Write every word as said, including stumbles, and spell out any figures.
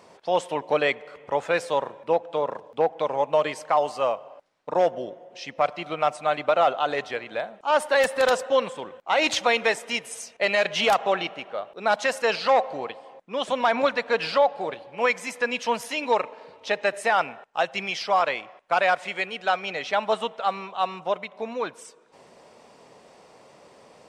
Fostul coleg, profesor, doctor, doctor honoris causa Robu și Partidul Național Liberal alegerile, asta este răspunsul. Aici vă investiți energia politică. În aceste jocuri, nu sunt mai mult decât jocuri, nu există niciun singur cetățean al Timișoarei care ar fi venit la mine și am văzut, am, am vorbit cu mulți.